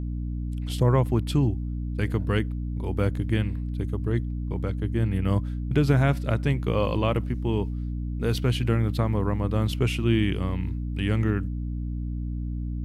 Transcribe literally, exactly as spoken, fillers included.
start off with two, take a break, go back again, take a break, go back again, you know. It doesn't have to, I think uh, a lot of people, especially during the time of Ramadan, especially um, the younger